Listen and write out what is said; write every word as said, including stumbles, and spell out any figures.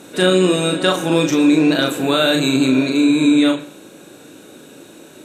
تخرج من أفواههم إن